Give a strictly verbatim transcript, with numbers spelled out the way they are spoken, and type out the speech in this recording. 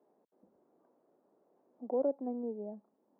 город на неве